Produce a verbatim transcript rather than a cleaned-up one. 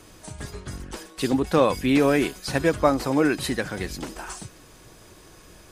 지금부터 브이오에이 새벽 방송을 시작하겠습니다.